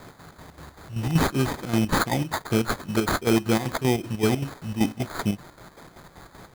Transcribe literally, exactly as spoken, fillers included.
This is a sound test that Elgato will do.